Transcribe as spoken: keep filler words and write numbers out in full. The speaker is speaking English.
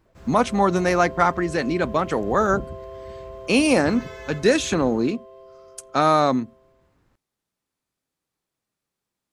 much more than they like properties that need a bunch of work. And additionally, um,